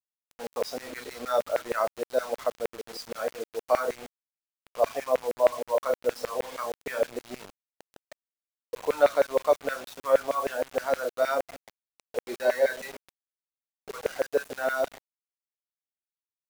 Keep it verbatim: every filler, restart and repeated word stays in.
تصنيف الإمام أبي عبد الله محمد بن إسماعيل البخاري رحمه الله وقدس روحه في عليين. وكنا قد وقفنا في الأسبوع الماضي عند هذا الباب وبداياته، وتحدثنا